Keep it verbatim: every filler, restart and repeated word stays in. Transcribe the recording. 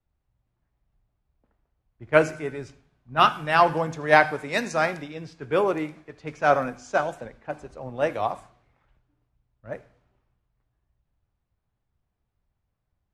Because it is not now going to react with the enzyme, the instability it takes out on itself, and it cuts its own leg off, right?